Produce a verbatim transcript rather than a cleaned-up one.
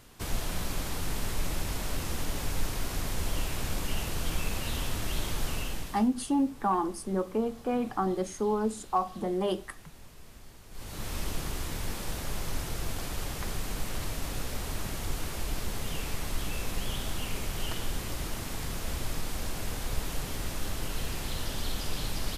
Ancient tombs located on the shores of the lake.